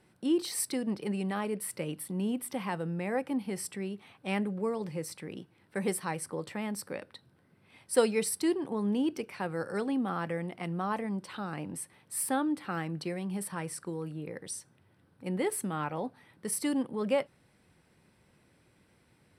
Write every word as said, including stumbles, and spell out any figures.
Each student in the United States needs to have American history and world history for his high school transcript. So your student will need to cover early modern and modern times sometime during his high school years. In this model, the student will get